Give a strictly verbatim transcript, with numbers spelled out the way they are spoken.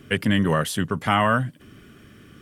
awakening to our superpower